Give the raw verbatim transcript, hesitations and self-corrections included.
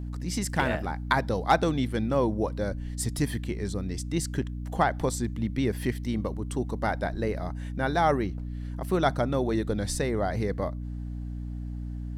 This is kind yeah. of like adult. I don't even know what the certificate is on this. This could quite possibly be a fifteen, but we'll talk about that later. Now, Lowry, I feel like I know what you're going to say right here, but